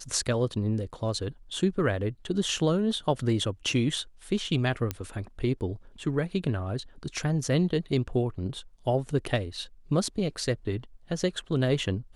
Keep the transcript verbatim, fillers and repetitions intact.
to the skeleton in their closet superadded to the slowness of these obtuse, fishy matter-of-fact people to recognize the transcendent importance of the case must be accepted as explanation